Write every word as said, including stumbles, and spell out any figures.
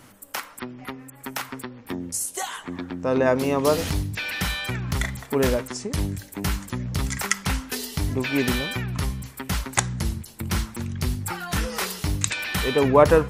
তাহলে আমি আবার করে রাখছি, ঢুকিয়ে দিলাম। এটা ওয়াটার